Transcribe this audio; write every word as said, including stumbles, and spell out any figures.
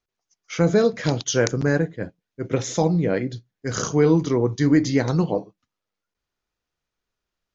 Rhyfel cartref America, y Brythoniaid, y chwyldro diwydiannol.